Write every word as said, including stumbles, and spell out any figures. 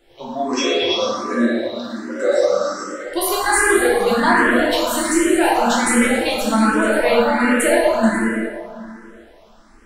После последования надо получить сертификат учителя третьего набора краевого литературного.